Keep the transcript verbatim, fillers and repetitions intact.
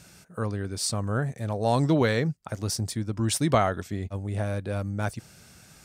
earlier this summer. And along the way, I listened to the Bruce Lee biography. Uh, we had uh, Matthew